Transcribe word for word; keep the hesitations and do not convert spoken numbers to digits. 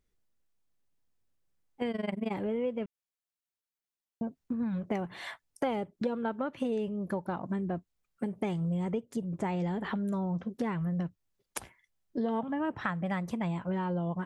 เออเนี่ยไม่ไม่ได้อืมแต่แต่ยอมรับว่าเพลงเก่าๆมันแบบมันแต่งเนื้อได้กินใจแล้วทำนองทุกอย่างมันแบบร้องไม่ว่าผ่านไปนานแค่ไหนอะเวลาร้อง